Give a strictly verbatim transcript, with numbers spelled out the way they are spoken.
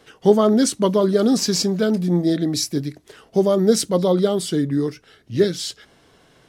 Hovhannes Badalyan'ın sesinden dinleyelim istedik. Hovhannes Badalyan söylüyor. Yes,